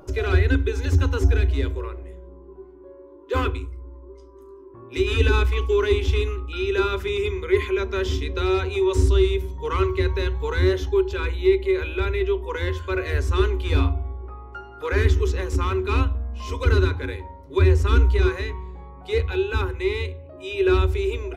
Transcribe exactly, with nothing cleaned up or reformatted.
तस्करा है ना, बिजनेस का तस्करा किया कुरान ने जहां भी। लिइलाफी कुरैशिन इलाफिहिम रिहलतश शिताई वस्सैफ, कुरान कहता है कुरैश को चाहिए कि अल्लाह ने जो कुरैश पर एहसान किया, कुरैश उस एहसान का शुक्र अदा करें। वो एहसान क्या है कि अल्लाह ने इलाफिहिम